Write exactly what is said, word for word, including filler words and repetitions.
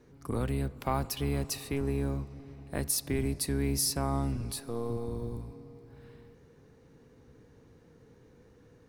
Gloria Patri et Filio et Spiritui Sancto.